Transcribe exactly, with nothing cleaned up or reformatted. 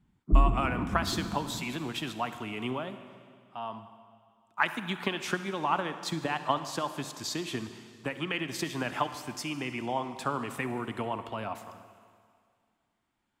uh, an impressive postseason, which is likely anyway, um, I think you can attribute a lot of it to that unselfish decision, that he made a decision that helps the team maybe long term if they were to go on a playoff run.